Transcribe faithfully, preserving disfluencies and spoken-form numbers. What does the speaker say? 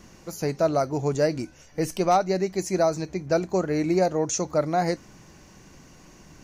संहिता लागू हो जाएगी। इसके बाद यदि किसी राजनीतिक दल को रैली या रोड शो करना है